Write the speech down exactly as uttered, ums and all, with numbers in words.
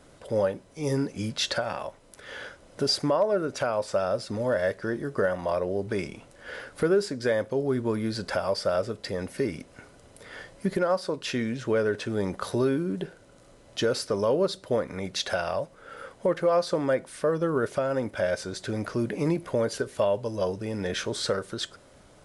point in each tile. The smaller the tile size, the more accurate your ground model will be. For this example, we will use a tile size of ten feet. You can also choose whether to include just the lowest point in each tile, or to also make further refining passes to include any points that fall below the initial surface